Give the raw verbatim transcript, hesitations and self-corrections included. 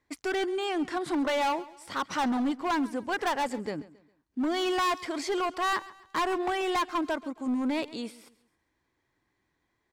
रेस्टुरेन्टनि ओंखाम संग्रायाव साफा नङैखौ आं जोबोद रागा जोंदों। मैला थोरसि लथा आरो मैला काउन्टारफोरखौ नुनाया इस